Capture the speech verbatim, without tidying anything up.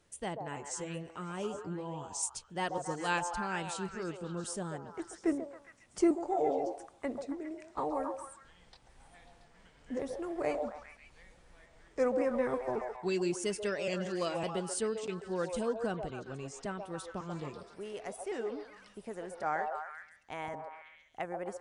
that night saying, "I lost." That was the last time she heard from her son. It's been too cold and too many hours. There's no way. It'll be a miracle. Whaley's sister Angela had been searching for a tow company when he stopped responding. We assumed, because it was dark and everybody's